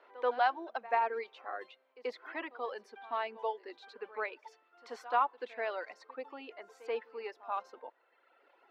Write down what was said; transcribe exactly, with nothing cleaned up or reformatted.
The level of battery charge is critical in supplying voltage to the brakes to stop the trailer as quickly and safely as possible.